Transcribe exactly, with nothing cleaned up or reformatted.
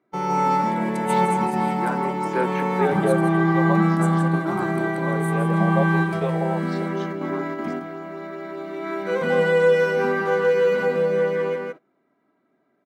Yani Selçuklu'ya geldiğiniz zaman yani Anadolu'da olan Selçuklu